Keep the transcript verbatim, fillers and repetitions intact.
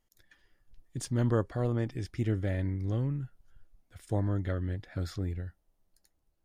Its Member of Parliament is Peter Van Loan, the former Government House Leader.